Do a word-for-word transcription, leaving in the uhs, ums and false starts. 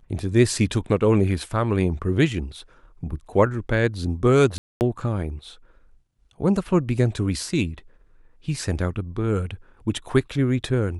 Into this he took not only his family and provisions, but quadrupeds and birds of all kinds. When the flood began to recede, he sent out a bird, which quickly returned,